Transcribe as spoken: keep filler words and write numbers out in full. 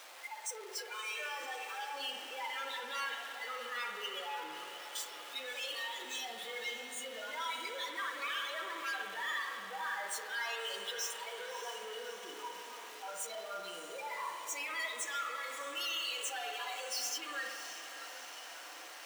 So trying, like, really, yeah, I don't, I'm not, I don't have the, um, fear of yeah, fear of agency, though. No, I do, no, no, I don't have that, but I just, I don't like new people. I'll say I love you. Yeah. So you're, it's not, like, for me, it's like, I, it's just too much.